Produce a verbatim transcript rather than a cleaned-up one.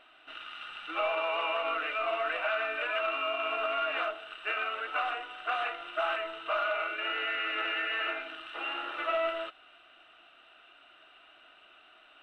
Glory, glory, hallelujah, till we strike, strike, strike Berlin.